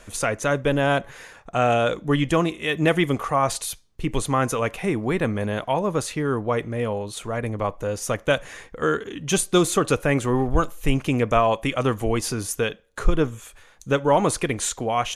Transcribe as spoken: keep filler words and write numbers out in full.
sites I've been at, uh, where you don't, it never even crossed people's minds that like, hey, wait a minute, all of us here are white males writing about this, like that, or just those sorts of things where we weren't thinking about the other voices that could have, that were almost getting squashed